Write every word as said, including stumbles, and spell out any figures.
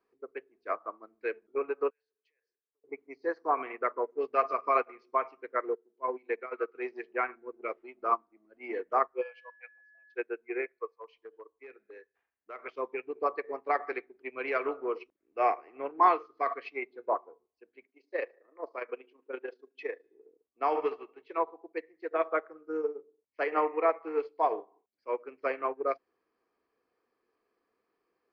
petiția asta, mă întreb. Eu le doresc succes. Plictisesc oamenii dacă au fost dați afară din spații pe care le ocupau ilegal de treizeci de ani în mod gratuit, da, în primărie, dacă și-au pierdut funcțiile de director sau și le vor pierde, dacă și-au pierdut toate contractele cu primăria Lugoj, da, e normal să facă și ei ceva, că se plictisesc, nu o să aibă niciun fel de succes. N-au văzut. De ce n-au făcut petiție de asta când s-a inaugurat S P A U sau când s-a inaugurat